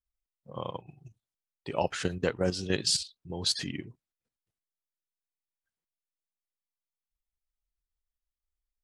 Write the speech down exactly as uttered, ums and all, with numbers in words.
um, the option that resonates most to you.